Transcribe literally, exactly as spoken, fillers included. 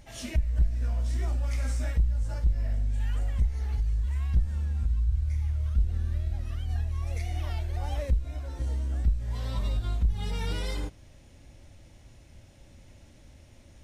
She ain't ready though. She don't want to say yes I can.